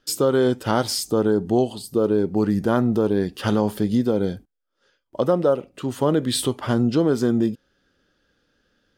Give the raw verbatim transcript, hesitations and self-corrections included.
داره، ترس داره، بغض داره، بریدن داره، کلافگی داره. آدم در طوفان بیست و پنجم زندگی